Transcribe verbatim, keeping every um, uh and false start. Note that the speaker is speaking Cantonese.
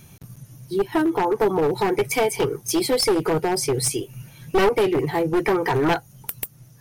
而香港到武漢的車程只需四個多小時，兩地聯繫會更緊密